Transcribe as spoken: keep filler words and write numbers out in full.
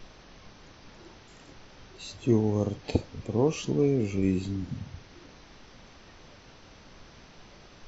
Стюарт. Прошлая жизнь.